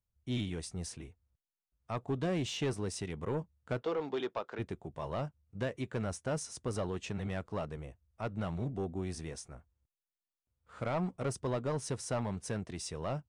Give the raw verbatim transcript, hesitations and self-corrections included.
и ее снесли. А куда исчезло серебро, которым были покрыты купола, да иконостас с позолоченными окладами, одному Богу известно. Храм располагался в самом центре села,